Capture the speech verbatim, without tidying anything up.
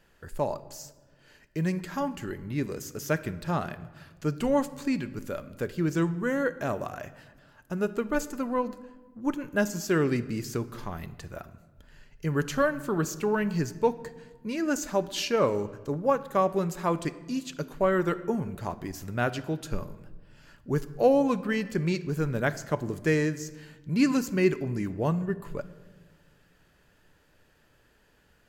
Her thoughts. In encountering Nilus a second time, the dwarf pleaded with them that he was a rare ally, and that the rest of the world wouldn't necessarily be so kind to them. In return for restoring his book, Nilus helped show the What Goblins how to each acquire their own copies of the magical tome. With all agreed to meet within the next couple of days, Nilus made only one request.